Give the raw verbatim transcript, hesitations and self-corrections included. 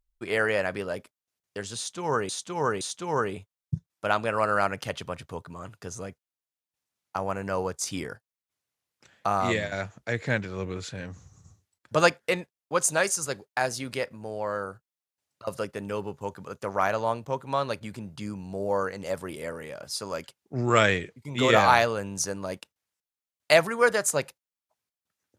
area and I'd be like, there's a story, story, story, but I'm going to run around and catch a bunch of Pokemon because, like, I want to know what's here. Um, yeah, I kind of did a little bit the same. But, like, and what's nice is, like, as you get more of, like, the noble Pokemon, like, the ride-along Pokemon, like, you can do more in every area. So, like, right. you can go yeah. to islands and, like, everywhere that's, like,